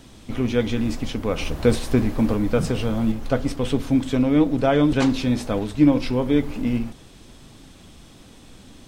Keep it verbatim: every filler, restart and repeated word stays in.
Ludzie jak Zieliński czy Błaszczak. To jest wtedy kompromitacja, że oni w taki sposób funkcjonują, udają, że nic się nie stało. Zginął człowiek i